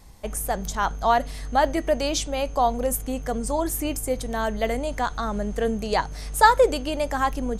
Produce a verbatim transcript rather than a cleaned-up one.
समझा और मध्य प्रदेश में कांग्रेस की कमजोर सीट से चुनाव लड़ने का आमंत्रण दिया। साथ ही दिग्गी ने कहा कि मुझे